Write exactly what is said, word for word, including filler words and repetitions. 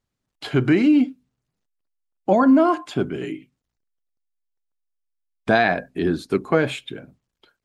to be or not to be? That is the question.